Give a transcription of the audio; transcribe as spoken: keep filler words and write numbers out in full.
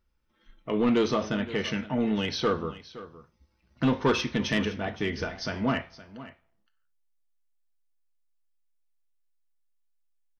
a Windows authentication only server. And of course you can change it back the exact same way.